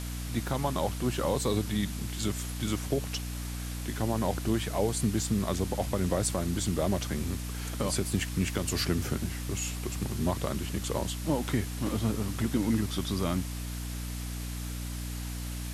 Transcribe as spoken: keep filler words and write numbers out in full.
die kann man auch durchaus, also die, diese, diese Frucht, die kann man auch durchaus ein bisschen, also auch bei den Weißweinen ein bisschen wärmer trinken. Ja. Das ist jetzt nicht, nicht ganz so schlimm, finde ich. Das, das macht eigentlich nichts aus. Oh, okay. Also Glück im Unglück sozusagen.